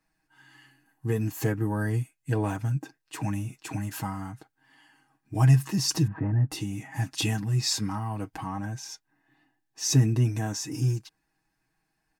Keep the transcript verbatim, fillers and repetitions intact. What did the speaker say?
written February eleventh, twenty twenty-five. What if this divinity hath gently smiled upon us, sending us each